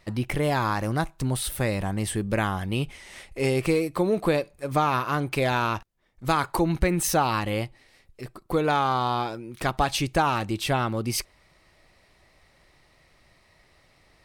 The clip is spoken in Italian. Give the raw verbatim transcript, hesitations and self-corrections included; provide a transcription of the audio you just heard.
di creare un'atmosfera nei suoi brani eh, che comunque va anche a va a compensare quella capacità, diciamo, di